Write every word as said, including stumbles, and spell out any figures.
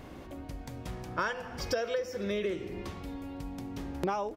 and sterilized needle. Now